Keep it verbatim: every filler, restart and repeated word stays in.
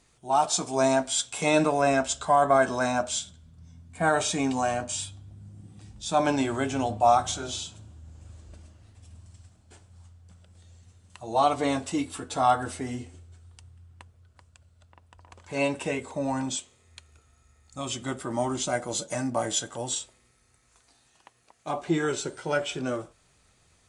Lots of lamps, candle lamps, carbide lamps, kerosene lamps, some in the original boxes. A lot of antique photography, pancake horns. Those are good for motorcycles and bicycles. Up here is a collection of